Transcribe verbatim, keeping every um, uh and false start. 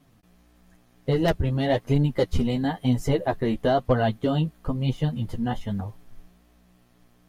Es la primera clínica chilena en ser acreditada por la Joint Commission International.